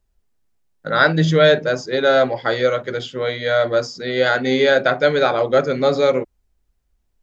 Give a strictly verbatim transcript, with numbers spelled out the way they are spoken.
أنا عندي شوية أسئلة محيرة كده شوية، بس يعني هي تعتمد على وجهات النظر.